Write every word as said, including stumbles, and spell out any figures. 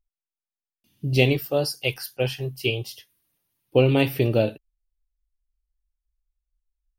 Jennifer's expression changed. "Pull my finger."